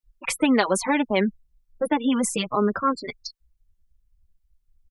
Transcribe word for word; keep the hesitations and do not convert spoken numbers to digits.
Next thing that was heard of him was that he was safe on the continent.